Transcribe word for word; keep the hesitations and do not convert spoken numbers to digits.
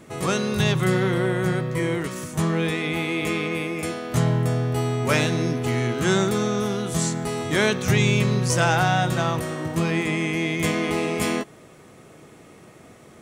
Whenever you're afraid, when you lose your dreams along the way.